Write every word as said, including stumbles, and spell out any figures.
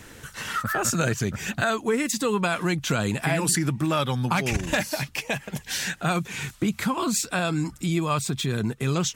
Fascinating. Uh, we're here to talk about Rig Train. Can and you all see the blood on the walls? I can. I can. Um, because um, you are such an illustrious